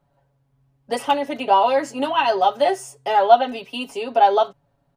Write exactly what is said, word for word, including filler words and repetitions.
this one hundred fifty dollars, you know why I love this? And I love M V P too, but I love